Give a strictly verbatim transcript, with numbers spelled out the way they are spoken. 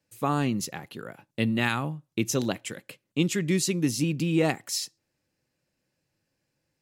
defines Acura, and now it's electric. Introducing the Z D X.